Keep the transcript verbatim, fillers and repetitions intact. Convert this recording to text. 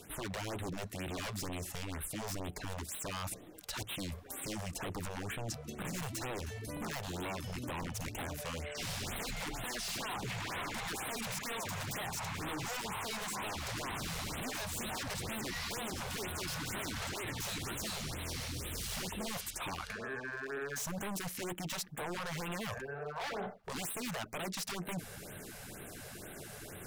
for a dog who maybe loves anything or feels any kind of soft, touchy, feely type of emotions, I gotta tell you, I love McDonald's McCafe. That's shot. The famous girl on the test. The world famous McDonald's. You have some undisputed only PlayStation three. Rated T for T. Like, we have to talk. Sometimes I feel like you just don't want to hang out. Well, you say that, but I just don't think...